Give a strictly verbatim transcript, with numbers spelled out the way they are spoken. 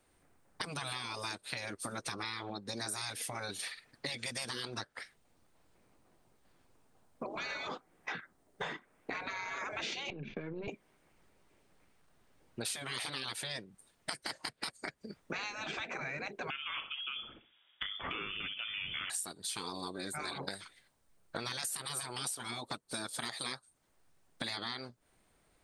الحمد لله، والله بخير، كله تمام والدنيا زي الفل. ايه الجديد عندك؟ والله انا ماشيين فاهمني. مش رايحين على فين؟ ما هي ده الفكرة، يا ريت تبقى احسن ان شاء الله باذن اه. الله. انا لسه نازل مصر اهو، كنت في رحله في اليابان.